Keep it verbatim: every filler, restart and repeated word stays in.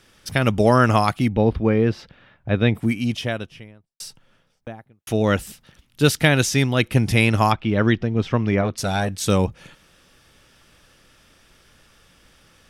It's kind of boring hockey both ways. I think we each had a chance back and forth. Just kind of seemed like contained hockey. Everything was from the outside, so